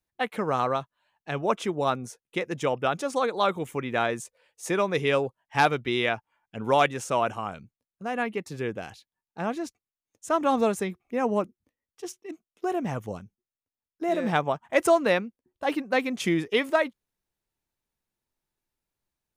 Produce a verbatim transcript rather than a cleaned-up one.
at Carrara and watch your ones get the job done, just like at local footy days. Sit on the hill, have a beer, and ride your side home. And they don't get to do that. And I just, sometimes I just think, you know what, just let them have one. Let yeah. them have one. It's on them. They can they can choose. If they